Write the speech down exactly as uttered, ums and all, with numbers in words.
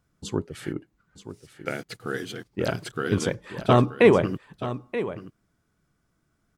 worth of food. It's worth of food. That's crazy. Yeah, that's crazy. Insane. Yeah. Um, anyway, um, anyway.